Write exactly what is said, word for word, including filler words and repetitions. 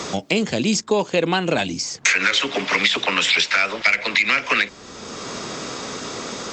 En Jalisco, Germán Rallis. Frenar su compromiso con nuestro Estado para continuar con el